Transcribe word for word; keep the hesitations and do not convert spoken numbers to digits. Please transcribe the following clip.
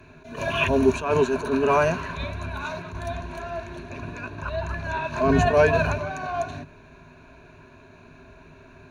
Hand op zadel zetten, omdraaien. Armen spreiden.